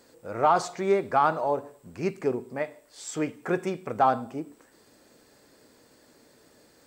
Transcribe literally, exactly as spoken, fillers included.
राष्ट्रीय गान और गीत के रूप में स्वीकृति प्रदान की।